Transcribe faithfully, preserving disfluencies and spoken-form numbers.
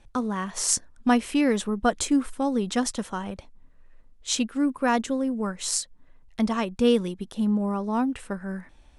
Alas, my fears were but too fully justified. She grew gradually worse, and I daily became more alarmed for her.